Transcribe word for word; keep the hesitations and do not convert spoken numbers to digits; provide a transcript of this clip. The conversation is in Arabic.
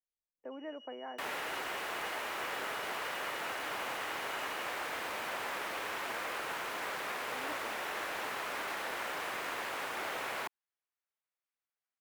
الطويلة الرفيعة دي.